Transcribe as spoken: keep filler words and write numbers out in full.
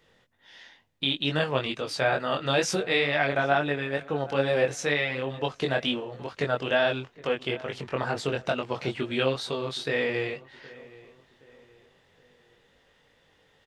Y, y no es bonito, o sea, no, no es eh, agradable de ver como puede verse un bosque nativo, un bosque natural, porque por ejemplo más al sur están los bosques lluviosos. eh,